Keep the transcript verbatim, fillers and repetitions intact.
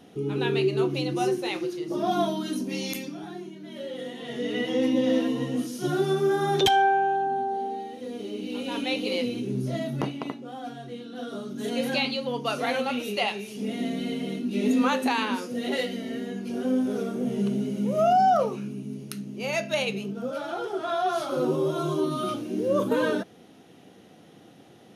I'm not making no peanut butter sandwiches. Always be right there. I'm not making it. Everybody loves them. Just get your little butt right on up the steps. It's my time. Woo! Yeah, baby.